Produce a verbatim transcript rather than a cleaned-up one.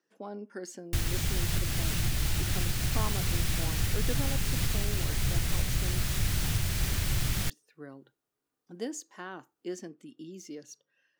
One person listening to the book becomes trauma-informed or develops a framework that helps them feel thrilled. This path isn't the easiest,